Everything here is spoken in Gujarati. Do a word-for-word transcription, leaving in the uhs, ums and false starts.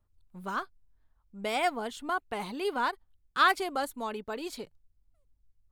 વાહ! બે વર્ષમાં પહેલીવાર આજે બસ મોડી પડી છે.